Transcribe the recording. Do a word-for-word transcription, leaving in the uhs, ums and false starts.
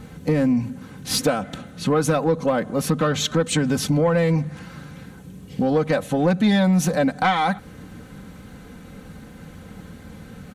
in step. So what does that look like? Let's look at our scripture this morning. We'll look at Philippians and Acts.